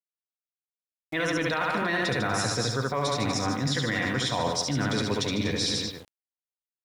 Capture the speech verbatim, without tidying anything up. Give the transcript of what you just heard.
It has been documented that successful postings on Instagram results in noticeable changes.